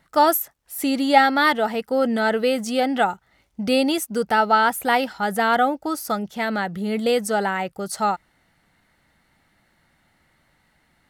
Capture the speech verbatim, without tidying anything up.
कस सिरियामा रहेको नर्वेजियन र डेनिस दूतावासलाई हजारौँको सङ्ख्यामा भिडले जलाएको छ।